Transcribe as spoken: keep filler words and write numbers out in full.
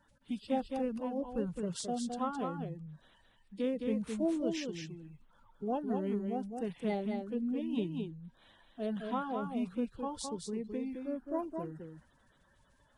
He kept them open for some time, gaping foolishly, wondering what the hen could mean, and how he could possibly be her brother.